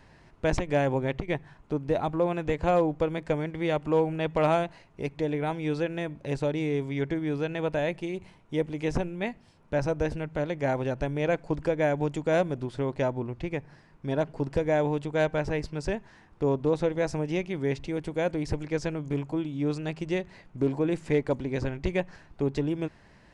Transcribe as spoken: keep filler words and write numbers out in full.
पैसे गायब हो गए। ठीक है, तो आप लोगों ने देखा ऊपर में कमेंट भी आप लोगों ने पढ़ा, एक टेलीग्राम यूज़र ने सॉरी यूट्यूब यूज़र ने बताया कि ये एप्लीकेशन में पैसा दस मिनट पहले गायब हो जाता है। मेरा खुद का गायब हो चुका है, मैं दूसरे को क्या बोलूँ। ठीक है, मेरा खुद का गायब हो चुका है पैसा इसमें से, तो दो सौ रुपया समझिए कि वेस्ट ही हो चुका है। तो इस एप्लीकेशन में बिल्कुल यूज़ ना कीजिए, बिल्कुल ही फेक एप्लीकेशन है। ठीक है, तो चलिए